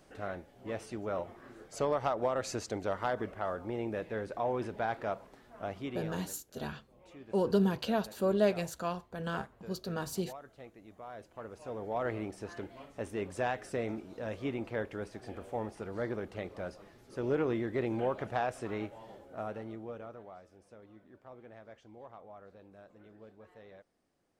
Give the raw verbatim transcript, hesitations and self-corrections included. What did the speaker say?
Time. Yes, you will. Solar hot water systems are hybrid powered, meaning that there is always a backup uh, heating bemästra. Och de här kraftfulla egenskaperna hos de här systemen. Water tank that you buy as part of a solar water heating system has the exact same uh, heating characteristics and performance that a regular tank does. So literally you're getting more capacity uh, than you would otherwise, and so you, you're probably going to have actually more hot water than uh, than you would with a uh